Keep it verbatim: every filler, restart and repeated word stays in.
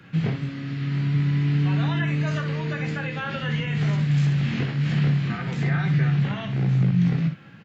Madonna, che cosa brutta che sta arrivando da dietro. Mano bianca. No.